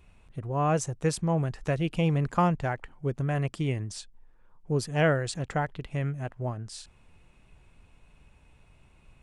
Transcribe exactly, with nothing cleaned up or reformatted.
It was at this moment that he came in contact with the Manichaeans, whose errors attracted him at once.